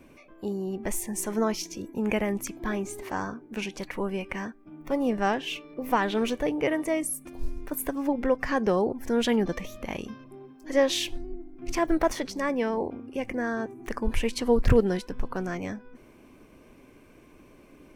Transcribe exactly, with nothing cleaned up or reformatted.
i bezsensowności ingerencji państwa w życie człowieka, ponieważ uważam, że ta ingerencja jest podstawową blokadą w dążeniu do tych idei. Chociaż chciałabym patrzeć na nią jak na taką przejściową trudność do pokonania.